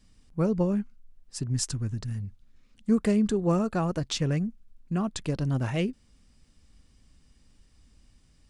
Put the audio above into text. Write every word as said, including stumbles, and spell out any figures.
"Well, boy," said Mister Witherdale, "you came to work out a shilling, not to get another hay."